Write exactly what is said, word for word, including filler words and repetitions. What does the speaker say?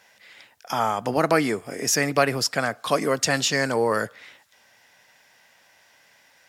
Uh, but what about you? Is there anybody who's kind of caught your attention or